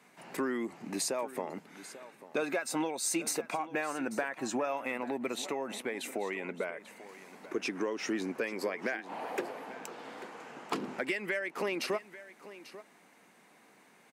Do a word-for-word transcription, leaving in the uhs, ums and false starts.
through the cell phone. Those got some little seats that pop down in the back as well, and a little bit of storage space for you in the back. Put your groceries and things like that. Again, very clean truck.